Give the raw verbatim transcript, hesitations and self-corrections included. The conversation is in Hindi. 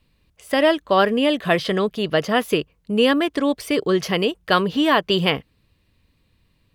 सरल कॉर्नियल घर्षणों की वजह से नियमित रूप से उलझनें कम ही आती हैं।